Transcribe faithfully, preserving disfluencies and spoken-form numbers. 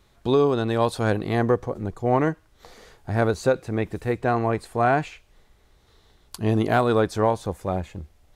blue, and then they also had an amber put in the corner. I have it set to make the takedown lights flash, and the alley lights are also flashing.